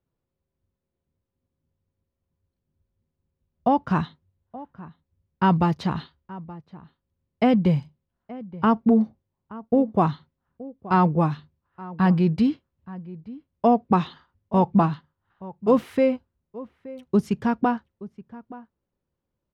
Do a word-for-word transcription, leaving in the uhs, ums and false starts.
ọka, ọka, abacha, abacha, ede, ede, akpụ, ụkwa, agwa, agidi, agidi, ọkpa, ọkpa, ofe, ofe, osikapa, osikapa.